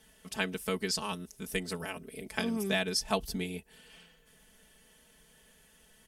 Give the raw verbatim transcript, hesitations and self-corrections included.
time to focus on the things around me, and kind mm-hmm. of that has helped me